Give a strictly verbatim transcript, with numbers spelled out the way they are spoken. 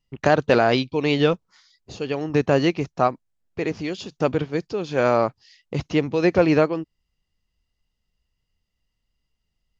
Cártela ahí con ella, eso ya es un detalle que está precioso, está perfecto, o sea, es tiempo de calidad con...